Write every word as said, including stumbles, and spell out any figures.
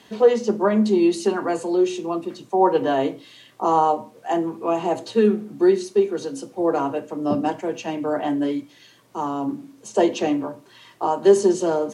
I'm pleased to bring to you Senate Resolution one fifty-four today, uh, and I have two brief speakers in support of it from the Metro Chamber and the um, State Chamber. Uh, this is a